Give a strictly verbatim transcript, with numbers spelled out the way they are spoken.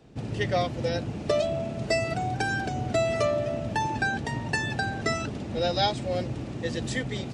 kick off of that. For that last one is a two beat